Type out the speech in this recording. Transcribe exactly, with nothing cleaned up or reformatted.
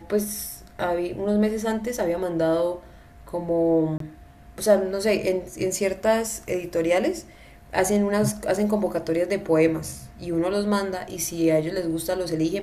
pues habí- unos meses antes había mandado como, o sea, no sé, en, en ciertas editoriales hacen unas, hacen convocatorias de poemas y uno los manda y si a ellos les gusta los eligen